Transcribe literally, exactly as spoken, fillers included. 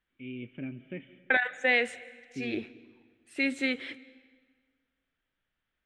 Eh, francés, Francés, sí. sí, sí, sí.